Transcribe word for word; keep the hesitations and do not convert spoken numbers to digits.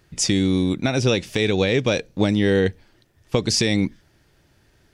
to not necessarily like fade away, but when you're focusing